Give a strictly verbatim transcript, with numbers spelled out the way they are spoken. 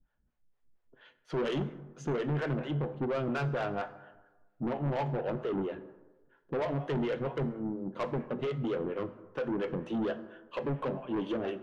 สวยสวยในขณะที่ผมคิดว่าน่าจะน้องน้องของออสเตรเลียเพราะว่าออสเตรเลียเขาเป็นเขาเป็นประเทศเดียวเลยเนาะถ้าดูในแผนที่อ่ะเขาเป็นเกาะใหญ่